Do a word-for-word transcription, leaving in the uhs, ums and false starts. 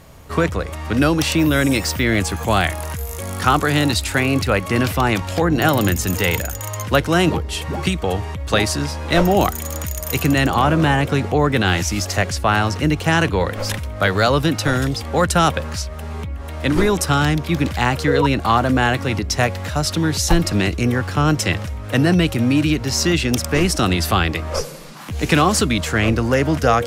quickly, with no machine learning experience required. Comprehend is trained to identify important elements in data, like language, people, places, and more. It can then automatically organize these text files into categories by relevant terms or topics. In real time, you can accurately and automatically detect customer sentiment in your content and then make immediate decisions based on these findings. It can also be trained to label documents